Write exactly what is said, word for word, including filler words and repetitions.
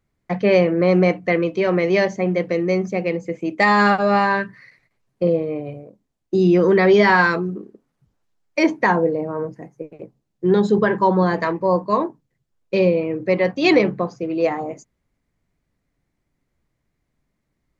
Es que me, me permitió, me dio esa independencia que necesitaba, eh, y una vida estable, vamos a decir. No súper cómoda tampoco, eh, pero tiene posibilidades.